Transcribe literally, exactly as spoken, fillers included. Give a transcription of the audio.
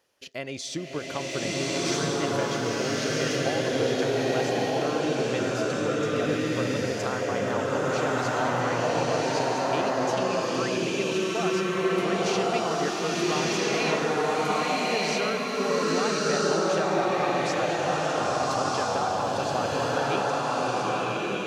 and a super comforting shrimp and vegetable bowls of fish, all of which took less than thirty minutes to put together. For a limited time right now, Home Chef is offering all of our listeners eighteen free meals plus free shipping on your first box and free dessert for life at homechef dot com slash live. That's homechef dot com slash live.